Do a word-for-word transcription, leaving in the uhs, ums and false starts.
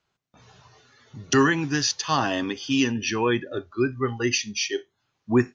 During this time he enjoyed a good relationship with